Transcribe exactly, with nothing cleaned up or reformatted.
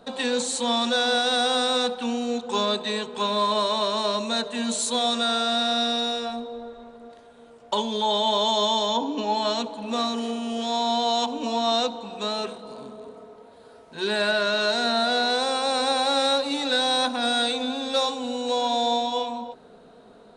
الصلاة قد قامت الصلاة الله أكبر الله أكبر لا